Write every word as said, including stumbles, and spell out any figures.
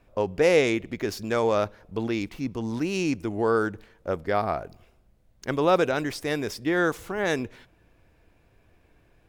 obeyed because Noah believed. He believed the word of God. And beloved, understand this. Dear friend,